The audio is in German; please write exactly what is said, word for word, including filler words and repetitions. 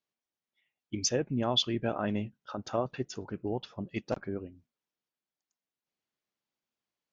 Im selben Jahr schrieb er eine "Kantate zur Geburt von Etta Göring".